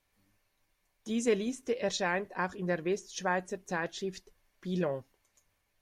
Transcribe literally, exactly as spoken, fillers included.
Diese Liste erscheint auch in der Westschweizer Zeitschrift "Bilan".